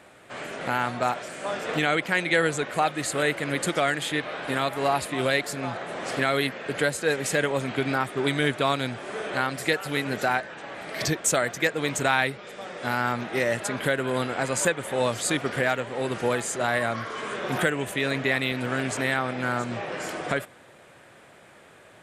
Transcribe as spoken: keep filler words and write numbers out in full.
Um, but, you know, we came together as a club this week and we took ownership, you know, of the last few weeks, and, you know, we addressed it. We said it wasn't good enough, but we moved on, and um, to get to win the day, to, sorry, to get the win today, um, yeah, it's incredible. And as I said before, super proud of all the boys today. Um, incredible feeling down here in the rooms now, and um, hopefully